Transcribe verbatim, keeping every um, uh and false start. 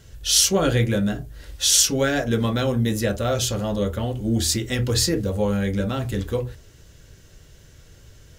soit un règlement, soit le moment où le médiateur se rendra compte où c'est impossible d'avoir un règlement, en quel cas